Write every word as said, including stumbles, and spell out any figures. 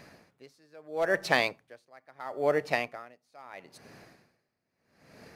This is a water tank, just like a hot water tank on its side. It's